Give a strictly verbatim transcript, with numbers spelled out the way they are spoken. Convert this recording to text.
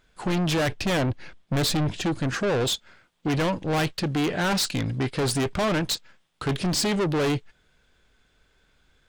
Queen Jack ten, missing two controls, we don't like to be asking because the opponent could conceivably